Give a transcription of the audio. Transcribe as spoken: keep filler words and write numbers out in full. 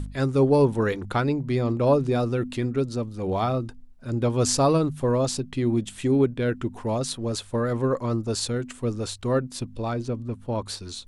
and the wolverine cunning beyond all the other kindreds of the wild, and of a sullen ferocity which few would dare to cross, was forever on the search for the stored supplies of the foxes.